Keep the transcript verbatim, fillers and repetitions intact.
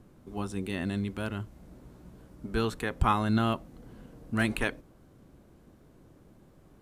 It wasn't getting any better. Bills kept piling up. Rent kept